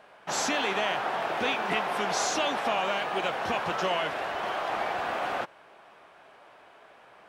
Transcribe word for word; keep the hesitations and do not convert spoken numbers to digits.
Silly there, beating him from so far out with a proper drive.